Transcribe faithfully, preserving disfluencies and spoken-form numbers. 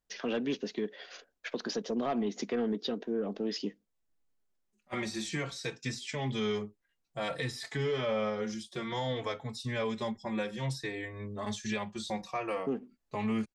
Enfin, j'abuse parce que je pense que ça tiendra, mais c'est quand même un métier un peu, un peu risqué. Ah, mais c'est sûr, cette question de euh, est-ce que euh, justement on va continuer à autant prendre l'avion, c'est une- un sujet un peu central euh, Mm. dans le